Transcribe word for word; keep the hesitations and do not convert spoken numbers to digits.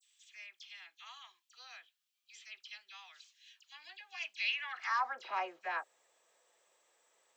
Save ten. Oh, good. You saved ten dollars. I wonder why they don't advertise that.